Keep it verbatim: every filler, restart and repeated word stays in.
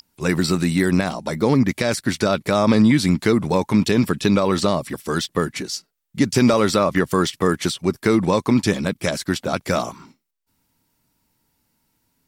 Flavors of the year now by going to Caskers dot com and using code welcome ten for ten dollars off your first purchase. Get ten dollars off your first purchase with code welcome ten at Caskers dot com.